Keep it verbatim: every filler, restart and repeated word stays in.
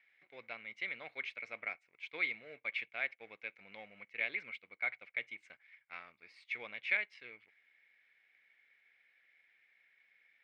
по данной теме, но хочет разобраться, вот что ему почитать по вот этому новому материализму, чтобы как-то вкатиться. А, то есть с чего начать?